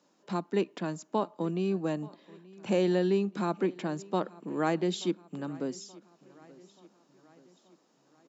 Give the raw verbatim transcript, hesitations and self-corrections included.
public transport only when tailoring public transport ridership numbers.